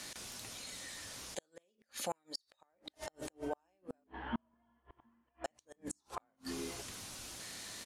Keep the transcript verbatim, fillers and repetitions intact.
The lake forms part of the Wairau Wetlands Park.